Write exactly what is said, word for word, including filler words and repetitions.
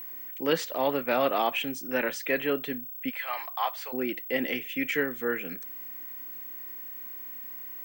List all the valid options that are scheduled to become obsolete in a future version.